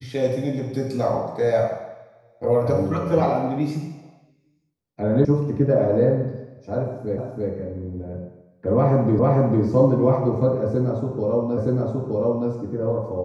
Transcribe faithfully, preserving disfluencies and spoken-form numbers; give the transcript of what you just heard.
الشياطين اللي بتطلع وبتاع. هو انت ايوه اتفرجت على ايوه. اندونيسي؟ انا ليه شفت كده اعلان، مش عارف كان كان واحد بي واحد بيصلي لوحده وفجأة سمع صوت وراه وناس سمع صوت وراه وناس كتير واقفة